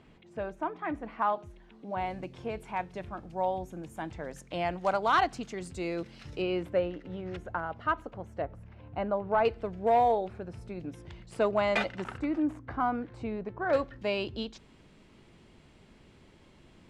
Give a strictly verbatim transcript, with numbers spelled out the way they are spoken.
So sometimes it helps when the kids have different roles in the centers. And what a lot of teachers do is they use uh, popsicle sticks, and they'll write the role for the students. So when the students come to the group, they each